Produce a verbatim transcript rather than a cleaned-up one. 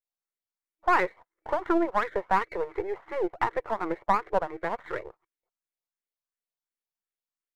Twice, Quilt only works with factories that use safe, ethical, and responsible manufacturing.